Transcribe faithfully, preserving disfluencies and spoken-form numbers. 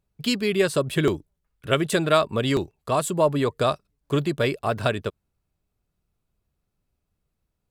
Wikipedia సభ్యులు రవిచంద్ర మరియు కాసుబాబు యొక్క కృతిపై ఆధారితం.